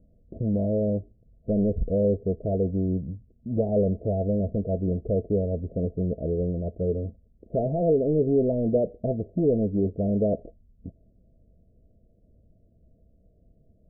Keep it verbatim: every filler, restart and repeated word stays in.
tomorrow, when this airs, will probably be while I'm traveling. I think I'll be in Tokyo and I'll be finishing the editing and uploading. So I have an interview lined up. I have a few interviews lined up.